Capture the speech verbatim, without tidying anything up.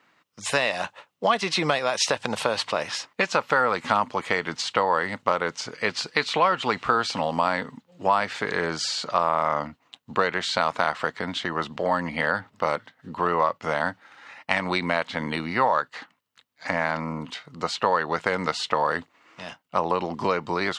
there. Why did you make that step in the first place? It's a fairly complicated story, but it's it's it's largely personal. My wife is uh, British South African. She was born here, but grew up there. And we met in New York. And the story within the story, yeah. a little glibly, is